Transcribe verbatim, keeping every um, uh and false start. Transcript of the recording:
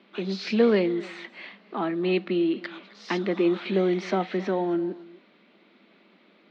influence, or maybe under the influence of his own